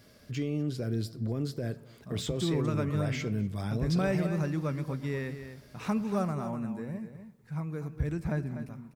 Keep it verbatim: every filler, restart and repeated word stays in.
genes, that is, ones that are associated with aggression and violence. 백마일 정도 달리고 가면 거기에 항구가 하나 나오는데 그 항구에서 배를 타야 됩니다.